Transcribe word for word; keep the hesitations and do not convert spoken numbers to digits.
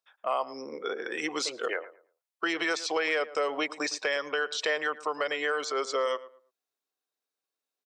Um, he was Thank you. previously at the Weekly Standard, Standard for many years as a